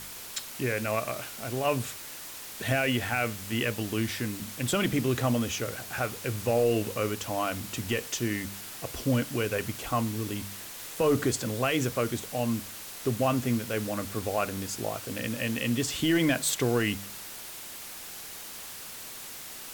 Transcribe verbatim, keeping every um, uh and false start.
Yeah, no, I, I love how you have the evolution, and so many people who come on the show have evolved over time to get to a point where they become really focused and laser focused on the one thing that they want to provide in this life. And, and, and, and just hearing that story